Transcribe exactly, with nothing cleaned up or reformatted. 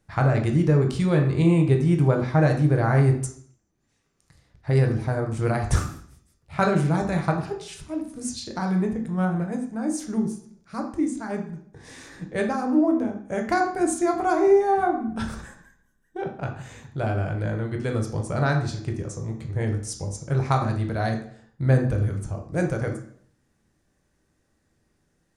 حلقة جديدة وكيو ان اي جديد، والحلقة دي برعاية هي الحلقة مش برعاية الحلقة مش برعاية اي حد، محدش يدفع لي فلوس الشيء اعلانات يا جماعة، انا عايز انا عايز فلوس، حد يساعدنا، ادعمونا كابتس يا ابراهيم. لا لا انا انا وجد لنا سبونسر، انا عندي شركتي اصلا ممكن هي اللي تسبونسر. الحلقة دي برعاية Mental Health Hub. Mental Health